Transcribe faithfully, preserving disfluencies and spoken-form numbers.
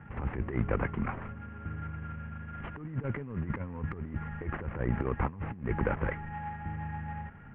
させていただきます。一人だけの時間を取り、エクササイズを楽しんでください。